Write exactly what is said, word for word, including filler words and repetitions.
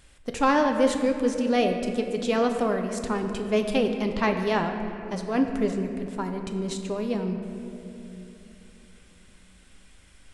The trial of this group was delayed to give the jail authorities time to vacate and tidy up, as one prisoner confided to Miss Joy Young.